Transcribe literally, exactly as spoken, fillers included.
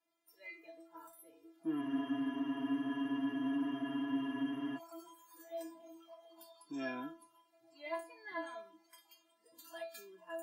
So then get the passing. Yeah. Do you reckon that, um, like, you would have